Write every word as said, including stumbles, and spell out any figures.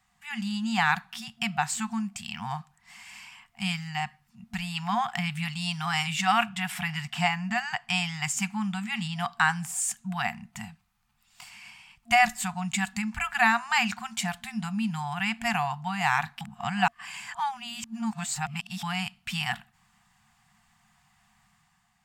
violini, archi e basso continuo. Il primo il violino è Georg Friedrich Händel e il secondo violino Hans Buente. Terzo concerto in programma è il concerto in do minore per oboe, archi, e Pierre.